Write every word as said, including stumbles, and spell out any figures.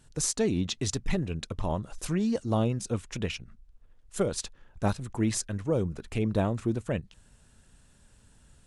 The stage is dependent upon three lines of tradition. First, that of Greece and Rome that came down through the French.